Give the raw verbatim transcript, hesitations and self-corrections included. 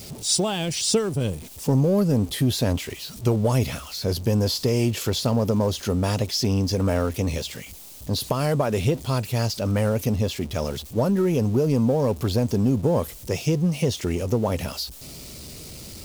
slash survey. For more than two centuries, the White House has been the stage for some of the most dramatic scenes in American history. Inspired by the hit podcast American History Tellers, Wondery and William Morrow present the new book, The Hidden History of the White House.